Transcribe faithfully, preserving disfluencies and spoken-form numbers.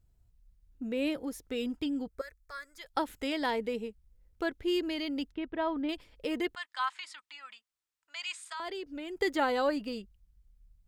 में उस पेंटिंग उप्पर पंज हफ्ते लाए दे हे, पर फ्ही मेरे निक्के भ्राऊ ने एह्दे पर काफी सु'ट्टी ओड़ी। मेरी सारी मेह्नत जाया होई गेई।